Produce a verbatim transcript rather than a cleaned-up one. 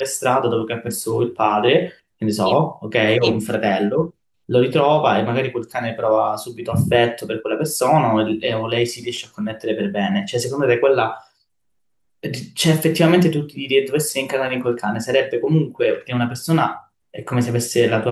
per strada dopo che ha perso il padre, che ne so, Sì, ok, o sì, un fratello, lo ritrova e magari quel cane prova subito affetto per quella persona o, e- o lei si riesce a connettere per bene. Cioè, secondo te quella... Cioè, effettivamente tu ti dovessi incarnare in quel cane, sarebbe comunque che una persona è come se avesse la tua